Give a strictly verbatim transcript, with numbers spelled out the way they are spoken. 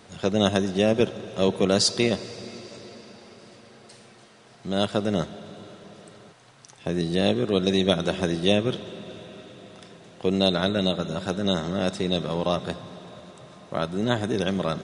أخذنا حديث جابر أو كل أسقية؟ ما أخذنا حديث جابر، والذي بعد حديث جابر قلنا لعلنا قد أخذناه، ما أتينا بأوراقه، وعدنا حديث عمران.